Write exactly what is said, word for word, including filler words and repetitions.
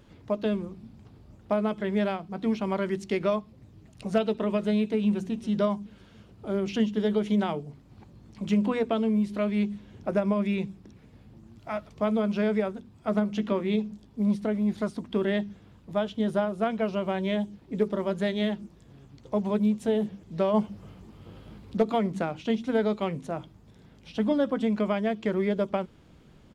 potem pana premiera Mateusza Morawieckiego za doprowadzenie tej inwestycji do e, szczęśliwego finału. Dziękuję panu ministrowi Adamowi, a, panu Andrzejowi Adamczykowi, ministrowi infrastruktury, właśnie za zaangażowanie i doprowadzenie obwodnicy do, do końca, szczęśliwego końca. Szczególne podziękowania kieruję do pana